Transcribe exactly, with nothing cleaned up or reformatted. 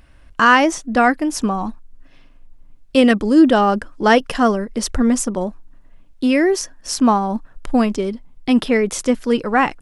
Eyes dark and small. In a blue dog, light color is permissible. Ears small, pointed, and carried stiffly erect.